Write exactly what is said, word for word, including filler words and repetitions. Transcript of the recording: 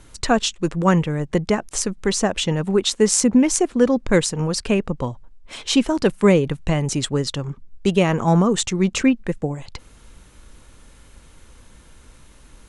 touched with wonder at the depths of perception of which this submissive little person was capable. She felt afraid of Pansy's wisdom, began almost to retreat before it.